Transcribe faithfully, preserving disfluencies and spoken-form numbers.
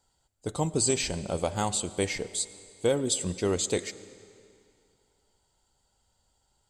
The composition of a House of Bishops varies from jurisdiction